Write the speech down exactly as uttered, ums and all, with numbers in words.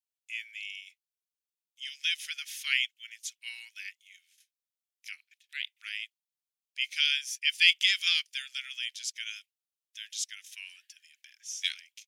in the, you live for the fight when it's all that you've got. Right. Right? Because if they give up, they're literally just gonna, they're just gonna fall into the abyss. Yeah. Like,